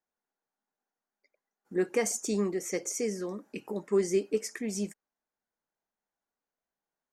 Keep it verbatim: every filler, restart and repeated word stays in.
Le casting de cette saison est composé exclusivement